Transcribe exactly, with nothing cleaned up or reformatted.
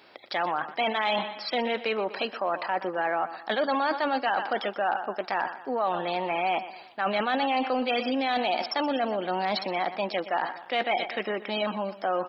အကြောင်းပါပင်တိုင်းဆွေးနွေးပေးဖို့ဖိတ်ခေါ်ထားသူကတော့အလုပ်သမားသမဂ္ဂအဖွဲ့ချုပ်ကဥက္ကဋ္ဌဦးအောင်လင်းနဲ့နောက်မြန်မာနိုင်ငံကုန်သည်ကြီးများနဲ့စက်မှုလက်မှုလုပ်ငန်းရှင်များအသင်းချုပ်ကတွဲဘက်အထွေထွေအတွင်းရေးမှူးသုံး